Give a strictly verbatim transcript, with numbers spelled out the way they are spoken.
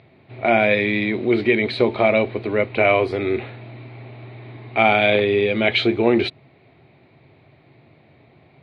I was getting so caught up with the reptiles, and I am actually going to